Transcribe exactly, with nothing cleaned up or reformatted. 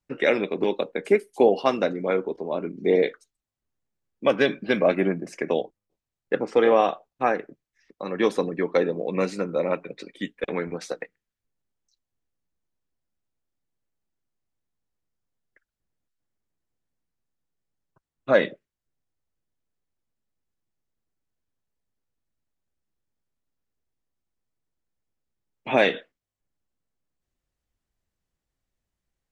時あるのかどうかって結構判断に迷うこともあるんで、まあ全、全部あげるんですけど、やっぱそれは、はい、あの、りょうさんの業界でも同じなんだなってのはちょっと聞いて思いましたね。はい。はい。